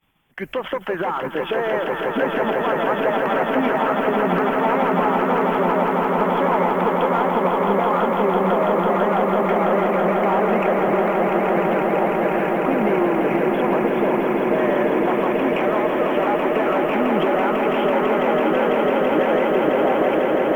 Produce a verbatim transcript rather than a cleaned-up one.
piuttosto pesante, cioè noi siamo qua davanti alla partita con un bel po', ma non sono acculturato, ma sono davanti una vera gare metallica quindi insomma adesso eh, la fatica nostra sarà poter raggiungere anche solo le reti della